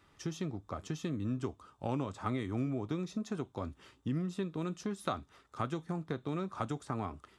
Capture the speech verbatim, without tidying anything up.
출신 국가, 출신 민족, 언어, 장애, 용모 등 신체 조건, 임신 또는 출산, 가족 형태 또는 가족 상황,